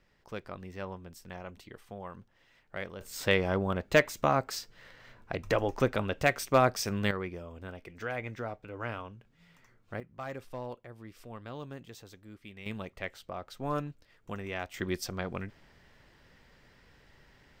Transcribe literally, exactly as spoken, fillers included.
click on these elements and add them to your form. Right, let's say I want a text box. I double click on the text box and there we go. And then I can drag and drop it around. Right, by default, every form element just has a goofy name like text box one. One of the attributes I might want to